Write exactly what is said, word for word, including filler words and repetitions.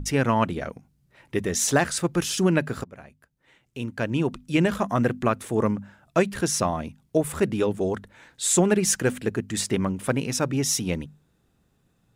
radio. Dit is slegs vir persoonlike gebruik en kan nie op enige ander platform uitgesaai of gedeel word sonder die skriftelike toestemming van die S A B C nie.